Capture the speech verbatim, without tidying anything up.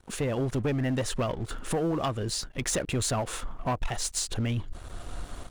fear all the women in this world, for all others, except yourself, are pests to me.